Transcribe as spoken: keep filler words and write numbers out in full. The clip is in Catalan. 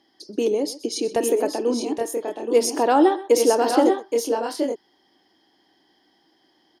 viles i ciutats de Catalunya, l'Escarola és la base de